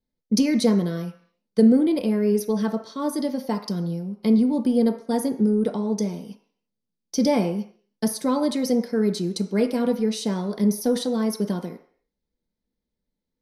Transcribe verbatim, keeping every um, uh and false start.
Dear Gemini, the moon in Aries will have a positive effect on you, and you will be in a pleasant mood all day. Today, astrologers encourage you to break out of your shell and socialize with others.